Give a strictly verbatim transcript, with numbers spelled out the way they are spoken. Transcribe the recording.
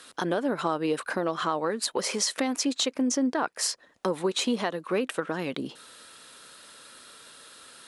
Another hobby of Colonel Howard's was his fancy chickens and ducks, of which he had a great variety.